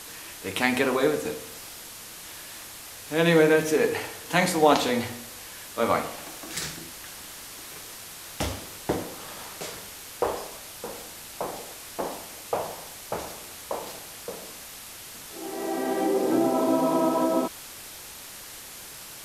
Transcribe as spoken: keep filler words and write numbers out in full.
They can't get away with it. Anyway, that's it. Thanks for watching. Bye bye.